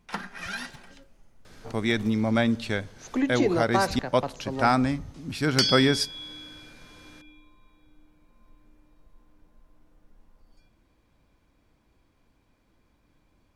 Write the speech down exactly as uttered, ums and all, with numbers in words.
w odpowiednim momencie Eucharystii odczytany. Myślę, że to jest